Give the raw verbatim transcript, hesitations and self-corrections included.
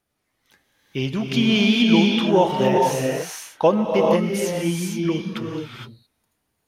Edukiei lotu ordez, konpetentziei lotu.